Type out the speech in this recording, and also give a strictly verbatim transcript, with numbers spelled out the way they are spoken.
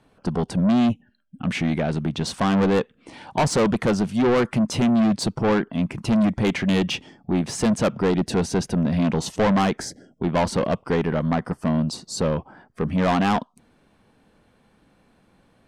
acceptable to me. I'm sure you guys will be just fine with it. Also, because of your continued support and continued patronage, we've since upgraded to a system that handles four mics. We've also upgraded our microphones. So from here on out,